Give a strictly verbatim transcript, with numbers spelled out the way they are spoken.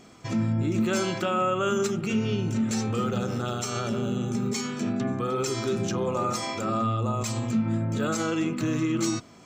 Ikan tak lagi beranak, bergejolak dalam jaring kehidupan.